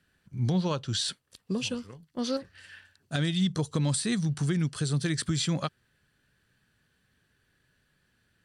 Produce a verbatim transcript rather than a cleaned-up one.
Bonjour à tous. Bonjour. Bonjour. Bonjour. Amélie, pour commencer, vous pouvez nous présenter l'exposition